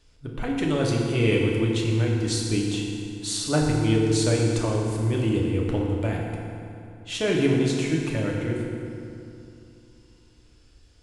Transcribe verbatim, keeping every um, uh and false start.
The patronising air with which he made this speech, slapping me at the same time familiarly upon the back, showed him in his true character of